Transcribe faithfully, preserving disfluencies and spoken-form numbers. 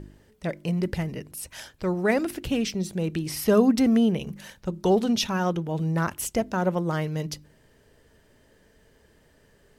their independence. The ramifications may be so demeaning, the golden child will not step out of alignment